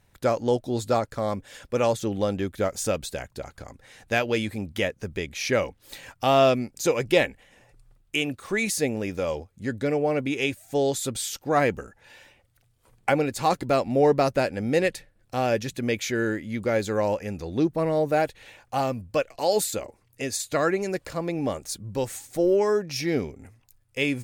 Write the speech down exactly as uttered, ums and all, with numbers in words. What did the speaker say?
dot locals dot com, but also lunduke dot substack dot com. That way you can get the big show. Um, so again, increasingly though, you're going to want to be a full subscriber. I'm going to talk about more about that in a minute, uh, just to make sure you guys are all in the loop on all that. Um, but also, is starting in the coming months, before June, a